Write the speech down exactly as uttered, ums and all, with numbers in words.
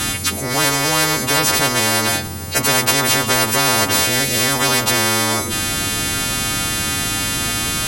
When one does come in, that gives you bad vibes. You know what I do.